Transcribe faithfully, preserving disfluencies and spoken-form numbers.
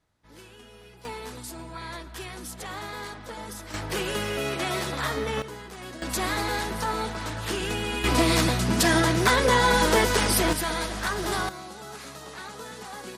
I know that this is all I know.